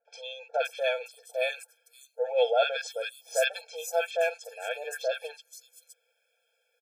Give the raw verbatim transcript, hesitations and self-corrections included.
eighteen touchdowns to ten for Will Levis with seventeen touchdowns and nine interceptions.